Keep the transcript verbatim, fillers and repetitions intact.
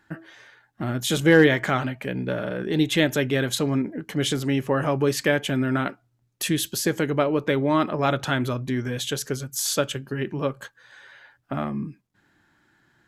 Uh, it's just very iconic, and uh, any chance I get, if someone commissions me for a Hellboy sketch and they're not too specific about what they want, a lot of times I'll do this just because it's such a great look. Um,